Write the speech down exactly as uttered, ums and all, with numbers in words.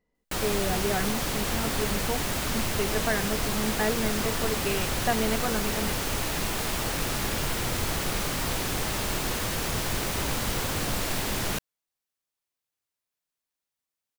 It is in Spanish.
eh, va a llevar muchísimo tiempo. Me estoy preparando así mentalmente porque también económicamente.